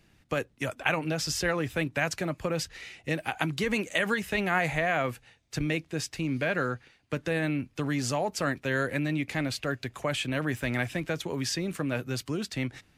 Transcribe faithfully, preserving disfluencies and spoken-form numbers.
But you know, I don't necessarily think that's going to put us in. I'm giving everything I have to make this team better, but then the results aren't there, and then you kind of start to question everything. And I think that's what we've seen from the, this Blues team.